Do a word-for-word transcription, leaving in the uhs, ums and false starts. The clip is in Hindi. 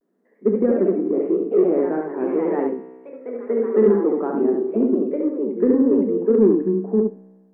विद्यापति जैसी एक ऐसा था गहराई, फिल्म तो कामयाब थी, फिल्म की फिल्म की गीतों ने भी खूब